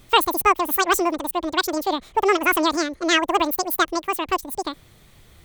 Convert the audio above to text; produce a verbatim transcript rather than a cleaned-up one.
First, as he spoke, there was a slight rushing movement of this group in the direction of the intruder, who at the moment was also near at hand, and now, with deliberate and stately step, made closer approach to the speaker.